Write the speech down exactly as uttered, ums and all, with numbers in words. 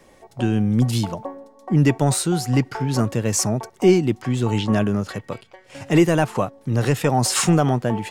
de mythes vivants. Une des penseuses les plus intéressantes et les plus originales de notre époque. Elle est à la fois une référence fondamentale du